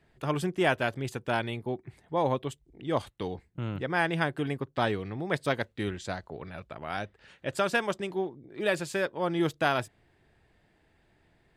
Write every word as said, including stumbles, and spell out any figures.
Halusin tietää, että mistä tämä niinku vouhotus johtuu. Mm. Ja mä en ihan kyllä niinku tajunnut. Mun mielestä se on aika tylsää kuunneltavaa. Et, et se on semmoista, niinku, yleensä se on just täällä